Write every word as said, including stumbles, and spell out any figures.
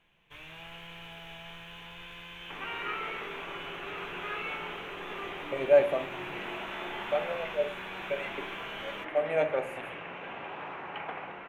E dai, fammi, fammi una classifica di fammi una classifica.